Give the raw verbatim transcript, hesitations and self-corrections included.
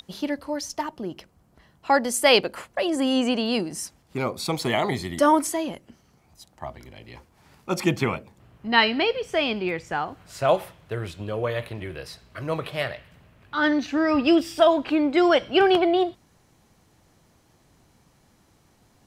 Heater core stop leak. Hard to say, but crazy easy to use. You know, some say I'm easy to use. Don't say it. It's probably a good idea. Let's get to it. Now you may be saying to yourself, Self, there's no way I can do this. I'm no mechanic. Untrue, you so can do it. You don't even need